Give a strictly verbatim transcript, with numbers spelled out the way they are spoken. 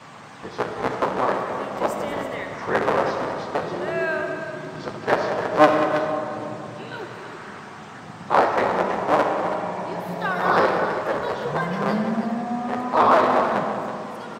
Just standing there.